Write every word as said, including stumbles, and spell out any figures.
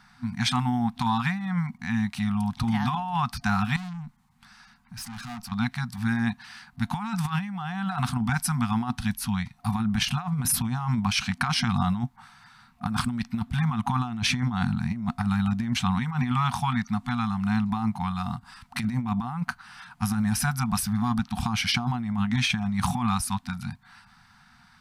יש לנו תוארים, כאילו תעודות, תארים, סליחה, צודקת, ובכל הדברים האלה אנחנו בעצם ברמת ריצוי, אבל בשלב מסוים בשחיקה שלנו, אנחנו מתנפלים על כל האנשים האלה, על הילדים שלנו. אם אני לא יכול להתנפל על המנהל בנק או על הפקידים בבנק, אז אני אעשה את זה בסביבה הבטוחה, ששם אני מרגיש שאני יכול לעשות את זה.